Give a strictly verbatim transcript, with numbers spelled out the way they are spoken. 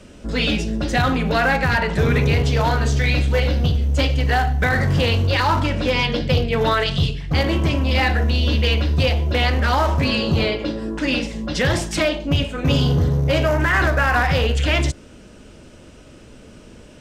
Please tell me what I gotta do to get you on the streets with me. Take you to Burger King, yeah, I'll give you anything you wanna eat, anything you ever needed, yeah, man, I'll be it. Please, just take me from me. It don't matter about our age, can't you